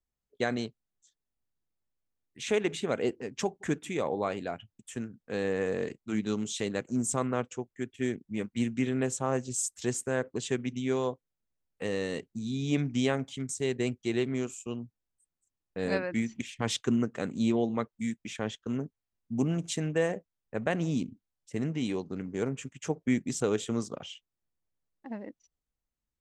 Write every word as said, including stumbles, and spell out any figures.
Yani şöyle bir şey var. E, e, çok kötü ya olaylar. Bütün e, duyduğumuz şeyler. İnsanlar çok kötü. Ya birbirine sadece stresle yaklaşabiliyor. E, iyiyim diyen kimseye denk gelemiyorsun. E, Evet. büyük bir şaşkınlık. Yani iyi olmak büyük bir şaşkınlık. Bunun içinde ya ben iyiyim. Senin de iyi olduğunu biliyorum. Çünkü çok büyük bir savaşımız var. Evet.